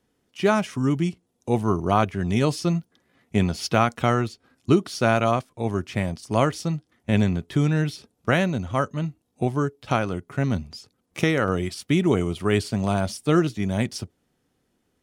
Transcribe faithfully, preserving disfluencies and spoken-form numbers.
Josh Ruby over Roger Nielsen. In the stock cars, Luke Sadoff over Chance Larson. And in the tuners, Brandon Hartman over Tyler Crimmins. K R A Speedway was racing last Thursday night,